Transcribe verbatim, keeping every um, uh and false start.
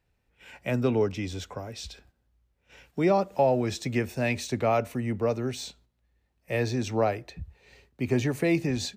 and the Lord Jesus Christ. We ought always to give thanks to God for you, brothers, as is right, because your faith is